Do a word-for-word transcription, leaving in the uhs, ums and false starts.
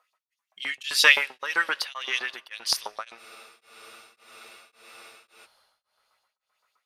Yujizane later retaliated against the land.